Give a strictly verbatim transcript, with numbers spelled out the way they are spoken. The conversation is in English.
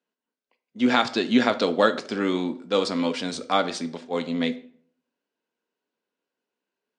you have to you have to work through those emotions, obviously, before you make